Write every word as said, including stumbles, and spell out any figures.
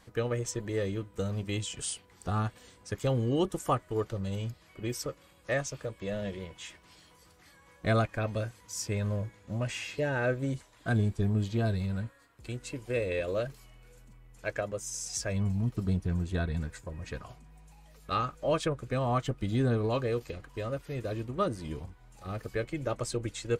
o campeão vai receber aí o dano em vez disso, tá? Isso aqui é um outro fator também, por isso essa campeã, gente, ela acaba sendo uma chave ali em termos de arena. Quem tiver ela acaba saindo muito bem em termos de arena de forma geral, tá? Ótima campeã, ótima pedida, logo aí o que? A campeã da afinidade do vazio, tá? A campeã que dá para ser obtida